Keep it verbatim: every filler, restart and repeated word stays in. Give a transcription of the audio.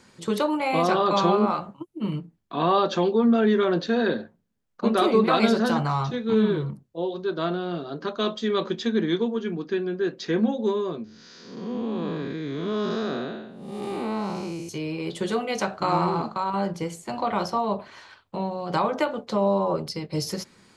조정래 아, 정, 작가, 음, 아, 정글말이라는 책. 그 엄청 나도 나는 사실 그 유명했었잖아. 책을 음, 어 근데 나는 안타깝지만 그 책을 읽어보진 못했는데 제목은 이제 조정래 음, 작가가 이제 쓴 거라서, 어, 나올 때부터 이제 베스트